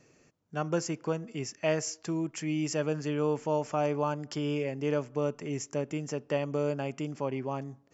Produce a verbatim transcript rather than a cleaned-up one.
number sequence is S two three seven zero four five one K and date of birth is thirteen September nineteen forty one